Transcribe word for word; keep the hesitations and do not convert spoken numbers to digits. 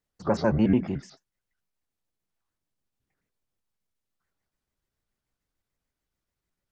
caça-níqueis.